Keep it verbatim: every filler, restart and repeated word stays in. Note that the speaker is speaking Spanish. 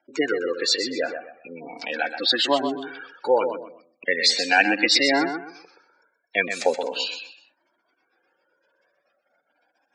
de lo que sería el acto sexual con el escenario que sea en fotos.